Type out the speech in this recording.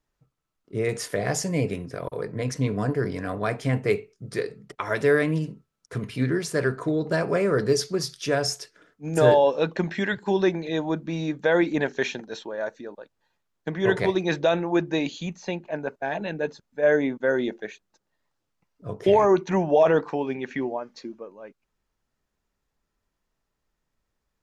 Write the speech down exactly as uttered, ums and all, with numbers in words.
It's fascinating, though. It makes me wonder, you know, why can't they, d are there any computers that are cooled that way, or this was just to, No, uh, computer cooling it would be very inefficient this way, I feel like. Computer okay, cooling is done with the heat sink and the fan, and that's very, very efficient. okay. Or through water cooling if you want to, but like